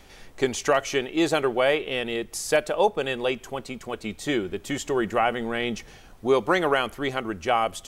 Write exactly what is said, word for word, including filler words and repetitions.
Construction is underway and it's set to open in late twenty twenty-two. The two-story driving range will bring around three hundred jobs